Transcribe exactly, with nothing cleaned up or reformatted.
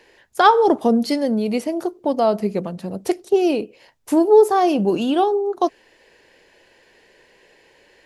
싸움으로 번지는 일이 생각보다 되게 많잖아. 특히 부부 사이 뭐 이런